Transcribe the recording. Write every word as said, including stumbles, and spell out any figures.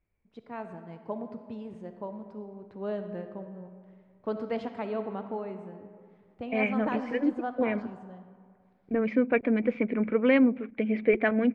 de casa, né? Como tu pisa, como tu, tu anda, como quando tu deixa cair alguma coisa. Tem as É, não, vantagens isso e é um desvantagens, problema. né? Não, isso no apartamento é sempre um problema, porque tem que respeitar muito